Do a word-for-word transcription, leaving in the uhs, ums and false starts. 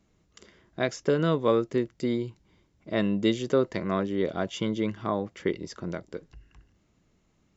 external volatility and digital technology are changing how trade is conducted